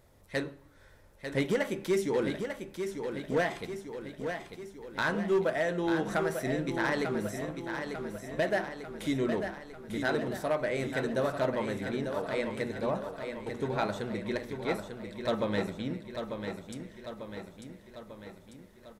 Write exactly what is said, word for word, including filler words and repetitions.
حلو. هيجي لك الكيس يقول لك هيجي لك الكيس يقول لك واحد واحد عنده بقاله خمس سنين بيتعالج من سنين بيتعالج من سنين بدا كينولو بيتعالج من الصرع بايا كان الدواء كاربامازيبين او ايا كان الدواء اكتبها علشان بتجي لك في الكيس كاربامازيبين كاربامازيبين كاربامازيبين كاربامازيبين